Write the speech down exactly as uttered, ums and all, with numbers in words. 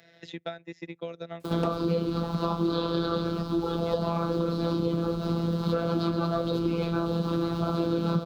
I bandi si ricordano ancora.